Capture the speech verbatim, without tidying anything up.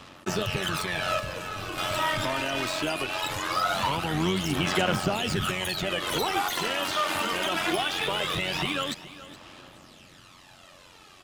Is up over Sanders. Carnell with seven. Omoruyi, he's got a size advantage, had a great chance, and a flush by Candido.